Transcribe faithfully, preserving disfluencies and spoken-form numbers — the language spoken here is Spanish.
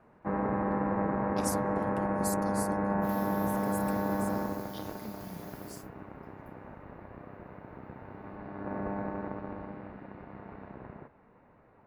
Es un parque boscoso con pequeñas cascadas y acantilados.